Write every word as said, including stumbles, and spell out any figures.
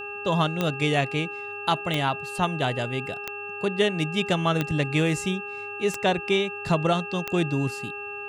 ਤੁਹਾਨੂੰ ਅੱਗੇ ਜਾ ਕੇ ਆਪਣੇ ਆਪ ਸਮਝ ਆ ਜਾਵੇਗਾ। ਕੁਝ ਨਿੱਜੀ ਕੰਮਾਂ ਦੇ ਵਿੱਚ ਲੱਗੇ ਹੋਏ ਸੀ, ਇਸ ਕਰਕੇ ਖਬਰਾਂ ਤੋਂ ਕੋਈ ਦੂਰ ਸੀ।